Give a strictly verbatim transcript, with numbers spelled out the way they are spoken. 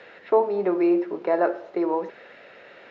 show me the way to Gallop Stables.